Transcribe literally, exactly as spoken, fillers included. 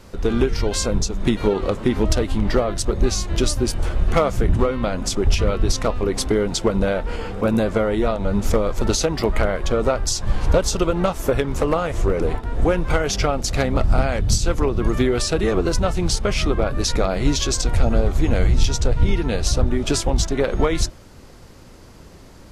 The literal sense of people of people taking drugs, but this just this perfect romance which uh, this couple experience when they're when they're very young, and for for the central character, that's that's sort of enough for him for life, really. When Paris Chance came out, several of the reviewers said, yeah, but there's nothing special about this guy. He's just a kind of, you know, he's just a hedonist, somebody who just wants to get wasted.